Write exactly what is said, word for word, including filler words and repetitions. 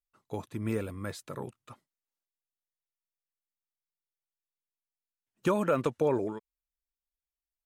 kohti mielen mestaruutta. Johdantopolulla.